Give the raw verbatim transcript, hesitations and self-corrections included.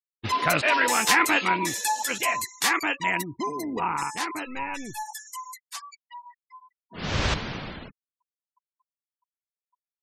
Cause everyone, damn it, man, is dead. Damn it, man. Hoo-ah. Damn it, man.